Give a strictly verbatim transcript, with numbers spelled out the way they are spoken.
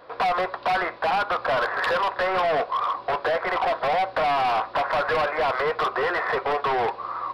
Equipamento palitado, cara, se você não tem um, um técnico bom pra, pra fazer o alinhamento dele segundo